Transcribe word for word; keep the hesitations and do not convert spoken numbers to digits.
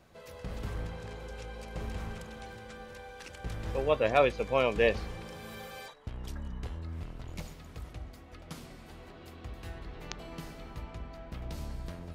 But what the hell is the point of this?